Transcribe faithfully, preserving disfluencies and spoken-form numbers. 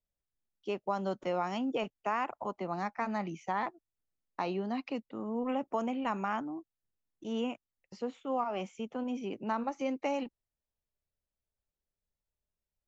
que cuando te van a inyectar o te van a canalizar, hay unas que tú le pones la mano y eso es suavecito, ni si, nada más sientes el